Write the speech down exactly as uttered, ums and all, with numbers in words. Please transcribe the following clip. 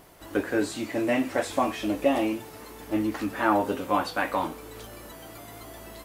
because you can then press function again and you can power the device back on.